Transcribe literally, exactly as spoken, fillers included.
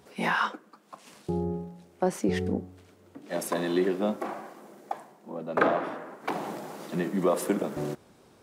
Ja. Was siehst du? Erst eine Leere oder danach eine Überfülle.